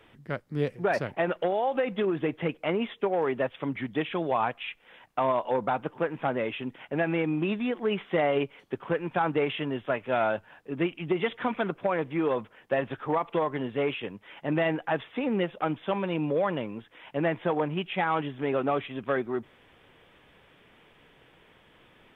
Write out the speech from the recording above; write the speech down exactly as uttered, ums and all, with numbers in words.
Got, yeah, right. Sorry. And all they do is they take any story that's from Judicial Watch uh, or about the Clinton Foundation, and then they immediately say the Clinton Foundation is like a, they, they just come from the point of view of that it's a corrupt organization. And then I've seen this on so many mornings, and then so when he challenges me, I go, no, she's a very good